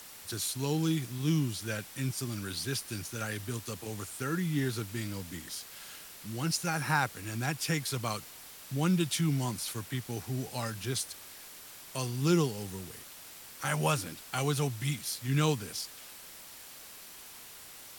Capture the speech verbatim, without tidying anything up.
to slowly lose that insulin resistance that I had built up over thirty years of being obese. Once that happened, and that takes about one to two months for people who are just a little overweight. I wasn't. I was obese. You know this.